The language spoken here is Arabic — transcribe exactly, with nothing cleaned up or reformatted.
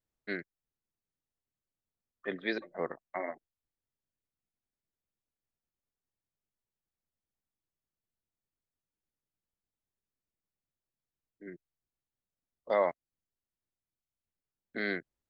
مم. الفيزا الحرة اه. مم. اه. مم.